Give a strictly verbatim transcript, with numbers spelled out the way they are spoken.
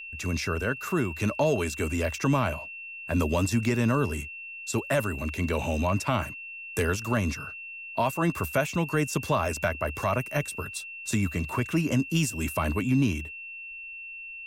to ensure their crew can always go the extra mile, and the ones who get in early so everyone can go home on time. There's Grainger, offering professional-grade supplies backed by product experts so you can quickly and easily find what you need.